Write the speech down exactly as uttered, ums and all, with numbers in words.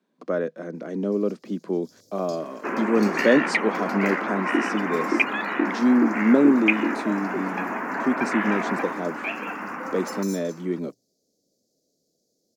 about it, and I know a lot of people are either on the fence or have no plans to see this, due mainly to the preconceived notions they have based on their viewing of